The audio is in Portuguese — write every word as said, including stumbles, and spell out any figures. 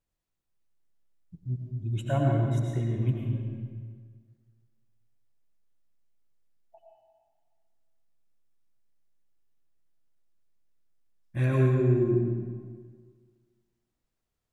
Justamente, teve muito. É o